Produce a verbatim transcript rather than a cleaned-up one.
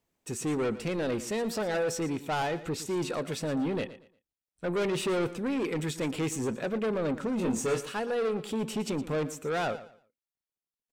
to see we're obtained on a Samsung R S eighty-five Prestige ultrasound unit. I'm going to show three interesting cases of epidermal inclusion cyst, highlighting key teaching points throughout.